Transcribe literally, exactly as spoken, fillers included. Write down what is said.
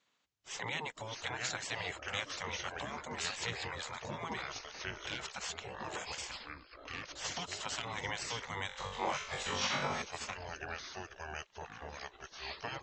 Семья Николкиных со всеми их предками, потомками, соседями и знакомыми жили в тоске и невмысле. Сходство со многими судьбами тут может быть и устраивает, и со многими судьбами тут может быть и упрек,